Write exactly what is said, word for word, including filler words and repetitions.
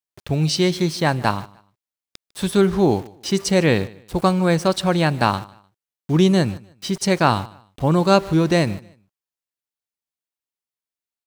동시에 실시한다. 수술 후 시체를 소각로에서 처리한다. 우리는 시체가 번호가 부여된